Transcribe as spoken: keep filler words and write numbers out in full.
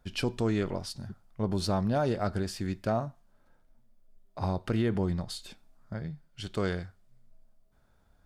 Čo to je vlastne? Lebo za mňa je agresivita a priebojnosť. Hej? Že to je